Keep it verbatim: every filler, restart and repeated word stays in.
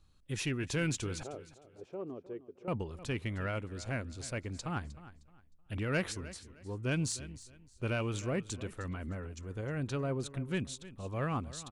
If she returns to his house, I shall not take the trouble of taking her out of his hands a second time, and your Excellency will then see that I was right to defer my marriage with her until I was convinced of her honesty.